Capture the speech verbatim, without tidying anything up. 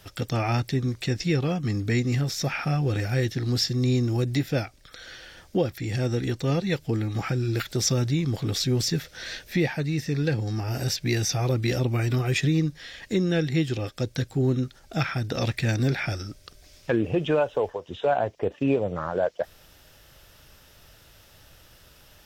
قطاعات كثيرة من بينها الصحة ورعاية المسنين والدفاع. وفي هذا الإطار يقول المحلل الاقتصادي مخلص يوسف في حديث له مع اس بي اس عربي أربعة وعشرين إن الهجرة قد تكون أحد أركان الحل. الهجرة سوف تساعد كثيرا على